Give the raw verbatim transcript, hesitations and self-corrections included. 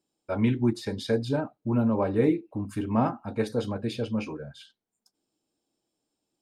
De mil vuit-cents setze una nova llei confirmà aquestes mateixes mesures.